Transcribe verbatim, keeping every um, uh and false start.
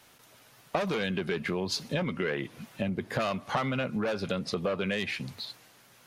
Other individuals emigrate and become permanent residents of other nations.